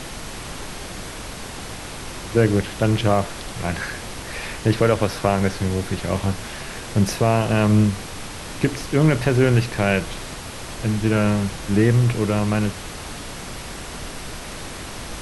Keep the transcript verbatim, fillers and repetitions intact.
Sehr gut, dann scharf. Nein. Ich wollte auch was fragen, deswegen rufe ich auch an. Und zwar, ähm, gibt es irgendeine Persönlichkeit, entweder lebend oder meine